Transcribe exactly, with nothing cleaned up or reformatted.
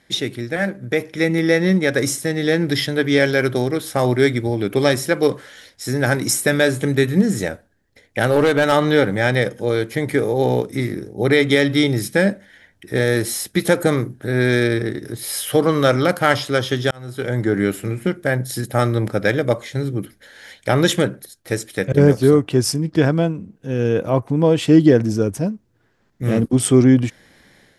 bir şekilde beklenilenin ya da istenilenin dışında bir yerlere doğru savuruyor gibi oluyor. Dolayısıyla bu sizin de hani istemezdim dediniz ya. Yani orayı ben anlıyorum. Yani o, çünkü o oraya geldiğinizde e, bir takım e, sorunlarla karşılaşacağınızı öngörüyorsunuzdur. Ben sizi tanıdığım kadarıyla bakışınız budur. Yanlış mı tespit ettim Evet, yoksa? yok, kesinlikle hemen e, aklıma şey geldi zaten. Hı, Yani bu soruyu